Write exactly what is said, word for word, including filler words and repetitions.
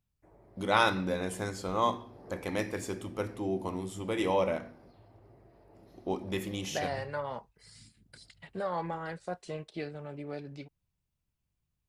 grande, nel senso no, perché mettersi a tu per tu con un superiore o- definisce. Beh, no. No, ma infatti anch'io sono di quel, di